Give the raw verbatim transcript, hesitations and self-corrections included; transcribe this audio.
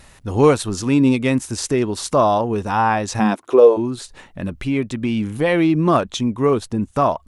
The horse was leaning against the stable stall with eyes half closed and appeared to be very much engrossed in thought.